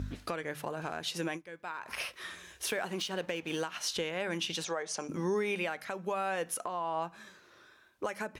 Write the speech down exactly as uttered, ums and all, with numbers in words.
you've got to go follow her. She's a man. Go back through. I think she had a baby last year, and she just wrote some really like her words are like her